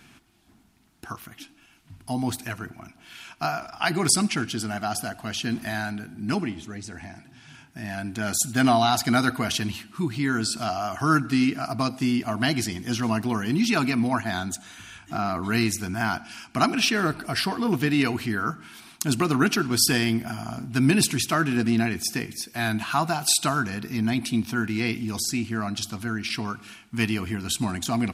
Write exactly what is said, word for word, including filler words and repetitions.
Perfect. Almost everyone. Uh, I go to some churches and I've asked that question and nobody's raised their hand. And uh, so then I'll ask another question. Who here has uh, heard the uh, about the our magazine, Israel My Glory? And usually I'll get more hands uh, raised than that. But I'm going to share a, a short little video here. As Brother Richard was saying, uh, the ministry started in the United States. And how that started in nineteen thirty-eight, you'll see here on just a very short video here this morning. So I'm going to